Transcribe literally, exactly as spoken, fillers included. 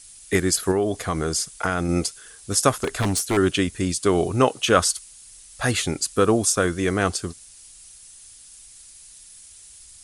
it is for all comers, and the stuff that comes through a G P's door, not just patients, but also the amount of